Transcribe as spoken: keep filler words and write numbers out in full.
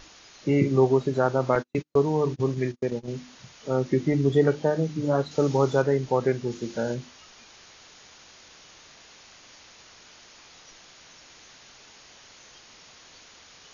कि लोगों से ज़्यादा बातचीत करूँ और घुल-मिल के रहूँ। अ, क्योंकि मुझे लगता है ना कि आजकल बहुत ज़्यादा इम्पोर्टेंट हो चुका है।